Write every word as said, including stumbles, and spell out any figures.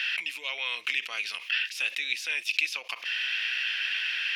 Niveau anglais par exemple, c'est intéressant d'indiquer ça au cap.